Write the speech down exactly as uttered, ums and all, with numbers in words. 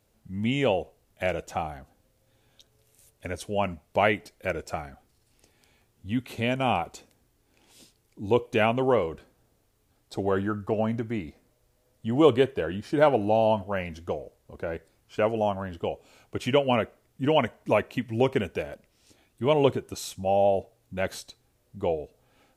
meal at a time. And it's one bite at a time. You cannot look down the road to where you're going to be. You will get there. You should have a long-range goal, okay? You should have a long-range goal. But you don't want to you don't want to like keep looking at that. You want to look at the small next goal.